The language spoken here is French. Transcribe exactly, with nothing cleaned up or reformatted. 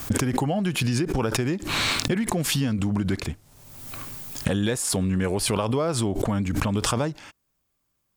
télécommande utilisée pour la télé et lui confie un double de clé. Elle laisse son numéro sur l'ardoise au coin du plan de travail